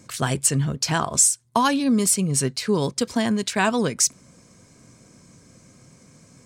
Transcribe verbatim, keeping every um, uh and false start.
flights and hotels. All you're missing is a tool to plan the travel experience.